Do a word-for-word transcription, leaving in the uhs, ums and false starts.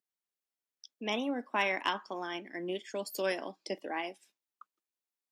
Many require alkaline or neutral soil to thrive.